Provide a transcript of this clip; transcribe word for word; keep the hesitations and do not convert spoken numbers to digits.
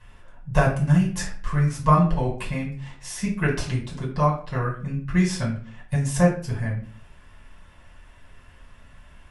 That night, Prince Bumpo came secretly to the doctor in prison and said to him,